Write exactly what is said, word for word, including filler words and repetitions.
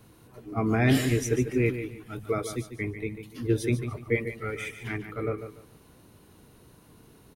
A man is recreating a classic painting using a paintbrush and color.